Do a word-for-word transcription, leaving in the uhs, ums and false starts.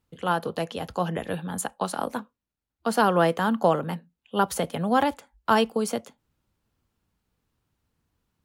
laatutekijät kohderyhmänsä osalta. Osa-alueita on kolme. Lapset ja nuoret, aikuiset